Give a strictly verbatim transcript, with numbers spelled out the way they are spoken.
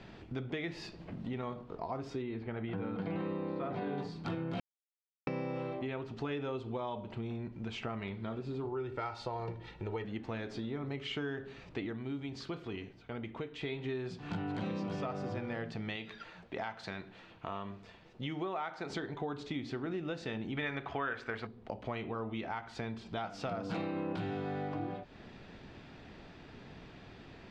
The biggest, you know, obviously is going to be the susses. Being able to play those well between the strumming. Now this is a really fast song in the way that you play it, so you gotta make sure that you're moving swiftly. It's gonna be quick changes, there's gonna be some susses in there to make the accent. Um, you will accent certain chords too, so really listen. Even in the chorus, there's a, a point where we accent that sus.